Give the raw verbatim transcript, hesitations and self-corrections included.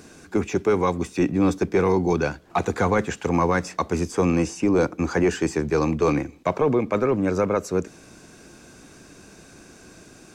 КЧП в августе девяносто первого года. Атаковать и штурмовать оппозиционные силы, находившиеся в Белом доме. Попробуем подробнее разобраться в этом.